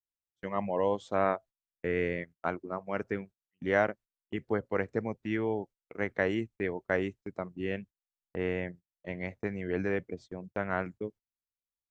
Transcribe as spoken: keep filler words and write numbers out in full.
amorosa, eh, alguna muerte de un familiar, y pues por este motivo recaíste o caíste también eh, en este nivel de depresión tan alto.